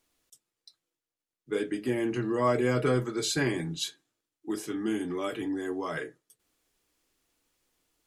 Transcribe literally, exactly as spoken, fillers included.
They began to ride out over the sands, with the moon lighting their way.